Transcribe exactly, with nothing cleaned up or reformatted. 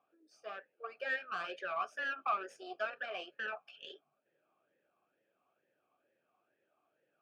上貝街買咗三磅士多啤梨返屋企